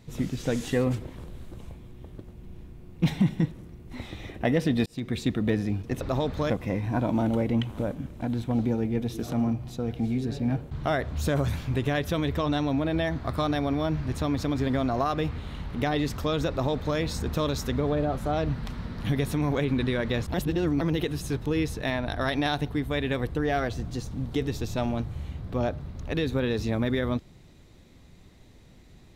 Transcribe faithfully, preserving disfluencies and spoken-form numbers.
So just like chilling. I guess they're just super, super busy. It's the whole place. Okay, I don't mind waiting, but I just want to be able to give this to someone so they can use this, you know? All right, so the guy told me to call nine one one in there. I'll call nine one one. They told me someone's gonna go in the lobby. The guy just closed up the whole place. They told us to go wait outside. I guess some more waiting to do, I guess. I'm gonna get this to the police, and right now I think we've waited over three hours to just give this to someone. But it is what it is, you know, maybe everyone